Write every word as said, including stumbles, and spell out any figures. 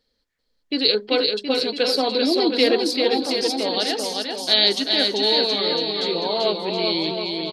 O pessoal do mundo inteiro, eles contam histórias é, de terror, de OVNI,